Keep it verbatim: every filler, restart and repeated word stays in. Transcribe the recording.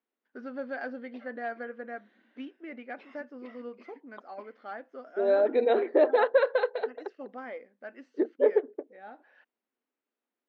Also, we we also wirklich, wenn der wenn wenn der Beat mir die ganze Zeit so so so so Zucken ins Auge treibt, so, Ja, äh, genau. dann ist vorbei. Dann ist zu viel, ja?